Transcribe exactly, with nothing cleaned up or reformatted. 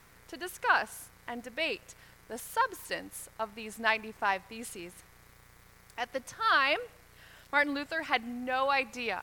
to discuss and debate the substance of these ninety-five theses. At the time, Martin Luther had no idea